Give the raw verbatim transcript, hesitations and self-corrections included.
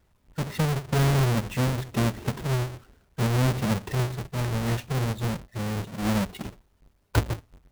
Factions blaming the Jews gave Hitler a way to intensify nationalism and unity.